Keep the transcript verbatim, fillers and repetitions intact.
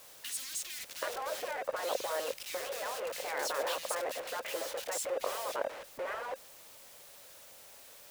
As Oscar at Climate One, we know you care about how climate disruption is affecting all of us, now